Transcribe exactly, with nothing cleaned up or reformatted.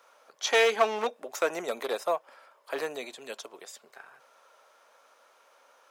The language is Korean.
최형록 목사님 연결해서 관련 얘기 좀 여쭤보겠습니다.